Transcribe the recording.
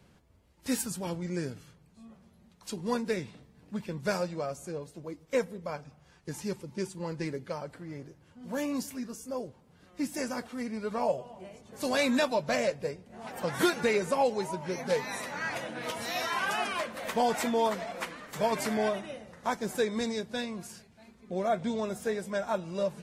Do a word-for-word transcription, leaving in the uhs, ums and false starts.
This is why we live. So one day we can value ourselves the way everybody is here for this one day that God created. Rain, sleet, or snow. He says, I created it all. So ain't never a bad day. A good day is always a good day. Baltimore, Baltimore, I can say many things, but what I do want to say is, man, I love